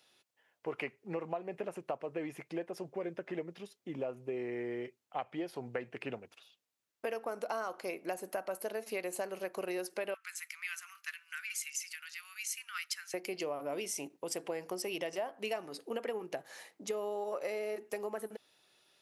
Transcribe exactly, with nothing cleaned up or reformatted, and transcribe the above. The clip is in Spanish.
Porque normalmente las etapas de bicicleta son cuarenta kilómetros y las de a pie son veinte kilómetros. Pero cuando, ah, ok, las etapas te refieres a los recorridos, pero pensé que me ibas a montar en una bici. Si yo no llevo bici, no hay chance de que yo haga bici. ¿O se pueden conseguir allá? Digamos, una pregunta. Yo eh, tengo más